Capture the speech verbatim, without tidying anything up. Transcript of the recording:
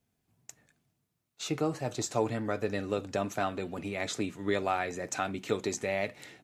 Should Ghost have just told him rather than look dumbfounded when he actually realized that Tommy killed his dad?